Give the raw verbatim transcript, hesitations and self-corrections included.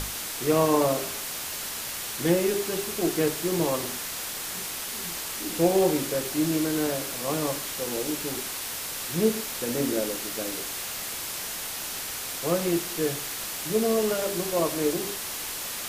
Ja me just sugu käest Jumal soovib, et inimene rajaks oma usus mitte millelegi täiesti, vaid Jumal lubab meil usk